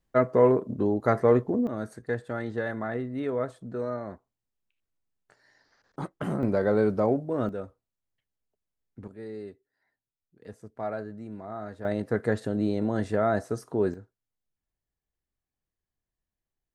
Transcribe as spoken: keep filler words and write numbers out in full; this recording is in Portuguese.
Cató- do católico, não. Essa questão aí já é mais, de, eu acho, da, da galera da Umbanda. Porque essas paradas de mar já entra a questão de Iemanjá, essas coisas.